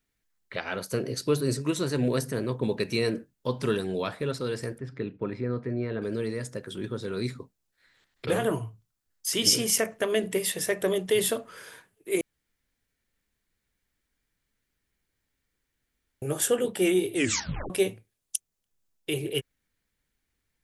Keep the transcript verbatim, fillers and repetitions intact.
Claro, están expuestos, incluso se muestra, ¿no? Como que tienen otro lenguaje los adolescentes que el policía no tenía la menor idea hasta que su hijo se lo dijo, ¿no? Claro. Sí, sí, exactamente eso, exactamente eso. No solo que, que eh,